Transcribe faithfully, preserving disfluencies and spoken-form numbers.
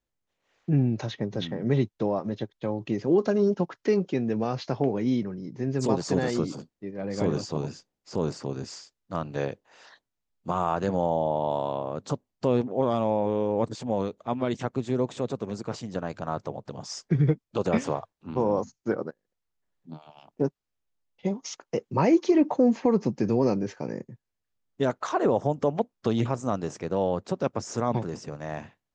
うん、確かに確かに。うん。メリットはめちゃくちゃ大きいです。大谷に得点圏で回した方がいいのに、全然そうです、回ってそうです、そうないっです。ていうあれがあそうです、りますもんね。そうです。そうです、そうです。なんで、まあでも、ちょっと、おあの、私もあんまりひゃくじゅうろく勝ちょっと難しいんじゃないかなと思ってます。ドジャースは。うそうっん。すよね。うん。でテオスカえ、マイケル・コンフォルトってどうなんですかね？いや、彼は本当はもっといいはずなんですけど、ちょっとやっぱスランはい。プですよね。